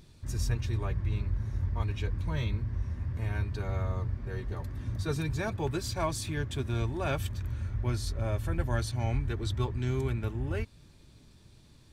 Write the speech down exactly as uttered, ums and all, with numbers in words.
It's essentially like being on a jet plane, and uh, there you go. So as an example, this house here to the left was a friend of ours' home that was built new in the late